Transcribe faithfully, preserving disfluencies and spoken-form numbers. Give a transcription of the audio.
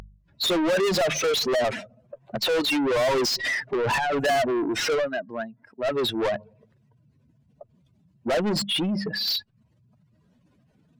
So what is our first love? I told you we'll always we'll have that, we'll, we'll fill in that blank. Love is what? Love is Jesus.